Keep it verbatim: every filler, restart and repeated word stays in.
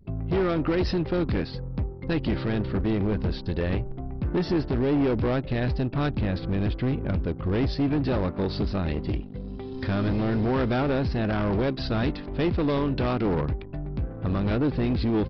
here on Grace in Focus. Thank you, friend, for being with us today. This is the radio broadcast and podcast ministry of the Grace Evangelical Society. Come and learn more about us at our website, faith alone dot org. Among other things, you will